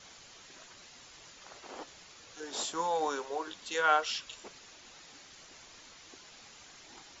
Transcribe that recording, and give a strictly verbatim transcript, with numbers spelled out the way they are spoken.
веселые мультяшки.